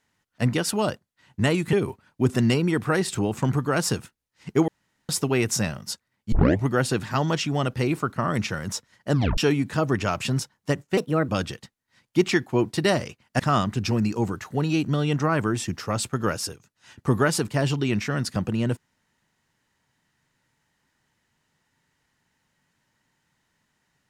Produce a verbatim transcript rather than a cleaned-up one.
And guess what? Now you can do with the Name Your Price tool from Progressive. It works just the way it sounds. You tell Progressive how much you want to pay for car insurance, and they'll show you coverage options that fit your budget. Get your quote today at com to join the over twenty-eight million drivers who trust Progressive. Progressive Casualty Insurance Company and